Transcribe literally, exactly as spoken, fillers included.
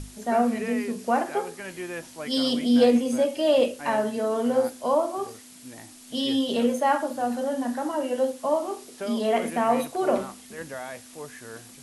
Estaba metido en su cuarto y, y él dice que abrió los ojos y él estaba acostado solo en la cama, abrió los ojos y era, estaba oscuro.